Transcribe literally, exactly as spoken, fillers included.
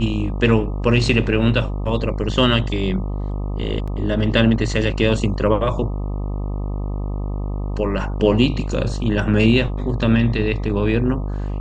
y- pero por ahí si le preguntas a otra persona que eh, lamentablemente se haya quedado sin trabajo por las políticas y las medidas justamente de este gobierno,